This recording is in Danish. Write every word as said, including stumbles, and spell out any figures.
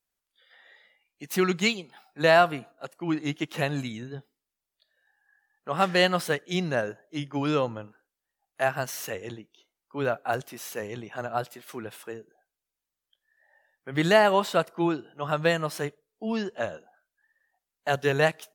I teologien lærer vi, at Gud ikke kan lide. Når han vender sig indad i guddommen, er han salig. Gud er altid salig. Han er altid fuld af fred. Men vi lærer også, at Gud, når han vender sig udad, er